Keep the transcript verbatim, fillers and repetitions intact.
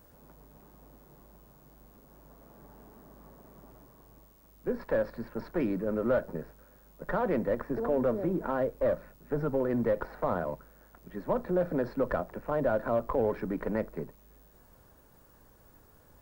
This test is for speed and alertness. The card index is called a V I F, Visible Index File, which is what telephonists look up to find out how a call should be connected.